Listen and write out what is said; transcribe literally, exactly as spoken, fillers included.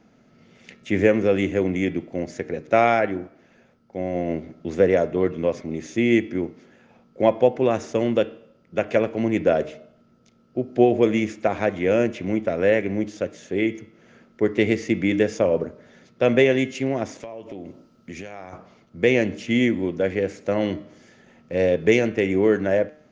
Tivemos ali reunido com o secretário, com os vereadores do nosso município, com a população da, daquela comunidade. O povo ali está radiante, muito alegre, muito satisfeito por ter recebido essa obra. Também ali tinha um asfalto já bem antigo, da gestão é, bem anterior, na época